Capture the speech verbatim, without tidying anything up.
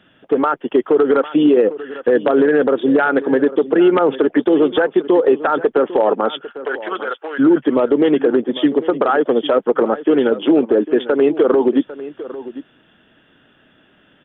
tematiche, coreografie, eh, ballerine brasiliane, come detto prima, un strepitoso gettito e tante performance. Per chiudere poi l'ultima domenica, il venticinque febbraio, quando c'è la proclamazione in aggiunta al testamento e il rogo di